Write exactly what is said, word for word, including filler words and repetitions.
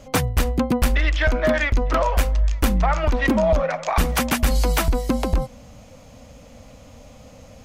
D J Neri Pro, vamos embora, papo.